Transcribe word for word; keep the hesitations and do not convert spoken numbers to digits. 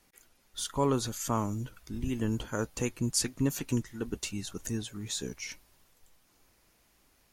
Scholars have found Leland had taken significant liberties with his research.